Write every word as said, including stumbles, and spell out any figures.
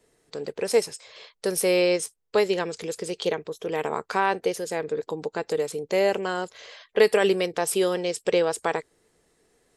montón de procesos. Entonces, pues digamos que los que se quieran postular a vacantes, o sea, convocatorias internas, retroalimentaciones, pruebas para